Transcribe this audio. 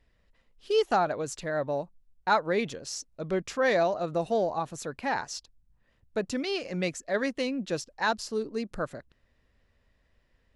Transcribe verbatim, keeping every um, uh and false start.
He thought it was terrible, outrageous, a betrayal of the whole officer caste. But to me, it makes everything just absolutely perfect.